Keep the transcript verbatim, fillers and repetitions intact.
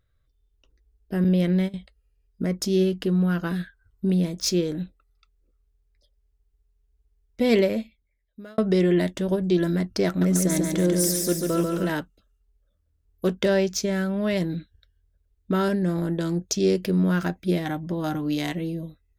pa mine matye ki mwaka mia acel. Pele ma obedo latuk odilo matek me Santos Football Club oto i cinge angwen ma onongo dong tye ki mwaka pyera aboro wiye aryo.